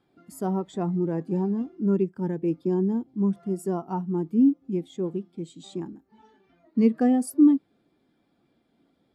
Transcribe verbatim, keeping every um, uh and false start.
Սահակ Շահմուրադյանը, Նորիկ Ղարաբեկյանը, Մորթեզա Ահմադին և Շողիկ Քեշիշյանը։ Ներկայացնում ենք